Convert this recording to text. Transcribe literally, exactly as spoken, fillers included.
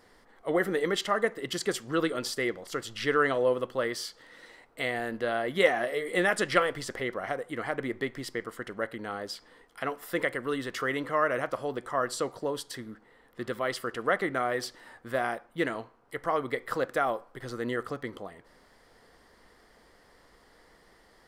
away from the image target, it just gets really unstable. It starts jittering all over the place. And uh, yeah, and that's a giant piece of paper. I had, you know, had to be a big piece of paper for it to recognize. I don't think I could really use a trading card. I'd have to hold the card so close to the device for it to recognize that, you know, it probably would get clipped out because of the near clipping plane.